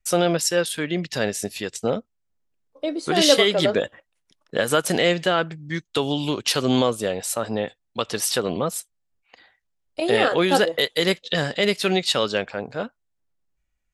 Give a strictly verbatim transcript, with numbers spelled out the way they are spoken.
Sana mesela söyleyeyim bir tanesinin fiyatına. E bir Böyle söyle şey bakalım. gibi. Ya zaten evde abi büyük davullu çalınmaz yani. Sahne baterisi çalınmaz. E Ee, yani o yüzden tabii. e- elekt- e, elektronik çalacaksın kanka.